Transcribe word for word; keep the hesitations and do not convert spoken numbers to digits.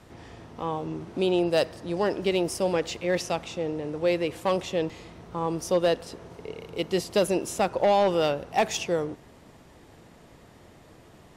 um, meaning that you weren't getting so much air suction and the way they function, um, so that it just doesn't suck all the extra